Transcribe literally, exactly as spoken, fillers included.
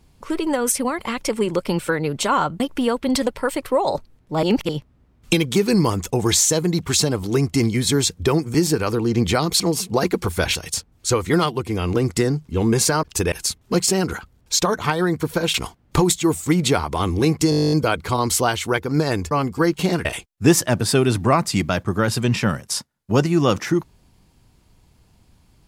including those who aren't actively looking for a new job might be open to the perfect role, like me. In a given month, over seventy percent of LinkedIn users don't visit other leading job sites like a Professionals. So if you're not looking on LinkedIn, you'll miss out today. Like Sandra. Start hiring professional. Post your free job on linkedin.com slash recommend on Great Candidate. This episode is brought to you by Progressive Insurance. Whether you love true